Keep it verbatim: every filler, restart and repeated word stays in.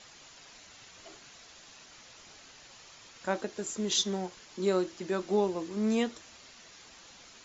как это смешно делать тебя голову нет